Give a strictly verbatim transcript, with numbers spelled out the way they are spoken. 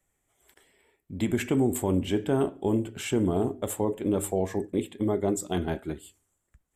Die Bestimmung von Jitter und Shimmer erfolgt in der Forschung nicht immer ganz einheitlich.